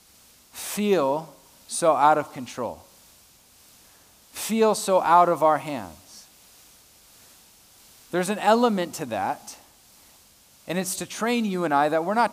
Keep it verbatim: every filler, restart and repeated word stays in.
feel so out of control, feel so out of our hands. There's an element to that, and it's to train you and I that we're not